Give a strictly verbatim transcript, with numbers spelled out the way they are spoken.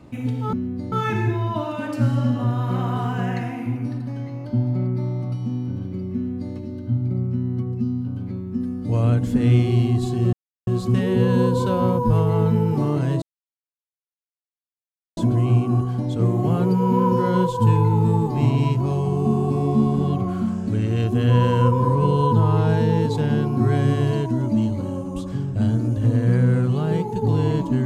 My mortal mind. What face is this upon my screen, so wondrous to behold, with emerald eyes and red ruby lips and hair like the glitter